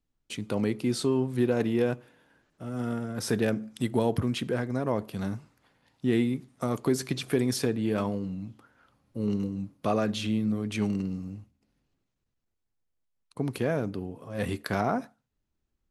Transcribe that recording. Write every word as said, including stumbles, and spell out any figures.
Então meio que isso viraria, ah, seria igual para um Tibia Ragnarok, né? E aí a coisa que diferenciaria um, um paladino de um, como que é? Do R K?